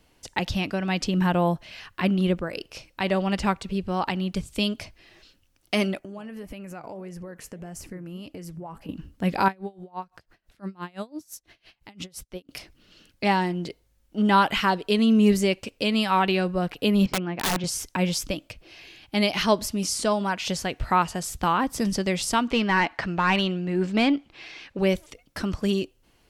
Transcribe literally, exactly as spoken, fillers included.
I can't go to my team huddle. I need a break. I don't want to talk to people. I need to think. And one of the things that always works the best for me is walking. Like I will walk for miles and just think and not have any music, any audiobook, anything. Like I just, I just think. And it helps me so much just like process thoughts. And so there's something that combining movement with complete